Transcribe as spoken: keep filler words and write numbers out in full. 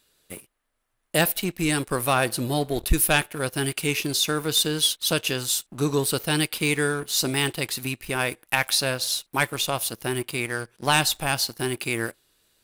F T P M provides mobile two-factor authentication services such as Google's Authenticator, Symantec's V P I Access, Microsoft's Authenticator, LastPass Authenticator.